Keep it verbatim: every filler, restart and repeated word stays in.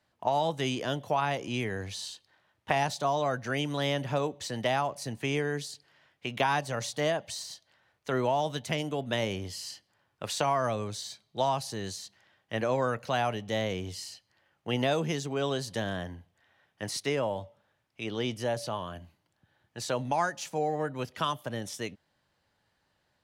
all the unquiet years. Past all our dreamland hopes and doubts and fears, he guides our steps through all the tangled maze of sorrows, losses, and o'er-clouded days. We know his will is done, and still he leads us on. And so march forward with confidence that